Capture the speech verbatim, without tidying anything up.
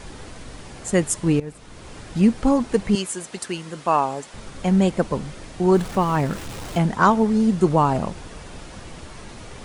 said Squeers. "You poke the pieces between the bars and make up a wood fire, and I'll read the while."